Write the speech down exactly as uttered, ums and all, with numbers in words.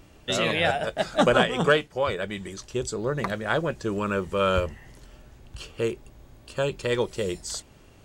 So, yeah. But I, great point. I mean, these kids are learning. I mean, I went to one of uh, Kegel Kate's